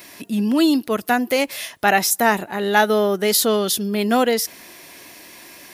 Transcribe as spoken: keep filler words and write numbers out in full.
y muy importante para estar al lado de esos menores.